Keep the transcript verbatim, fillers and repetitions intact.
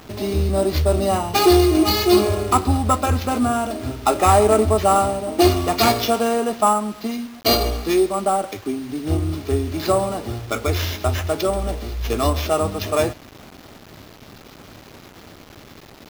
a risparmiare, a Cuba per risparmiare, al Cairo a riposare, e a caccia di elefanti devo andare, e quindi niente bisogno per questa stagione, se no sarò costretto